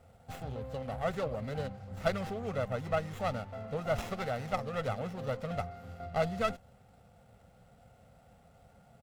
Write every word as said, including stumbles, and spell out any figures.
速度增长，而且我们的财政收入这块一般预算呢都是在十个点以上，都是两位数在增长啊。你像